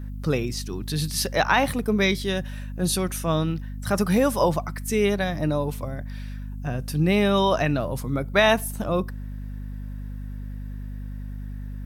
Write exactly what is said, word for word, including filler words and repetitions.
plays doet. Dus het is eigenlijk een beetje een soort van... Het gaat ook heel veel over acteren en over uh, toneel en over Macbeth ook.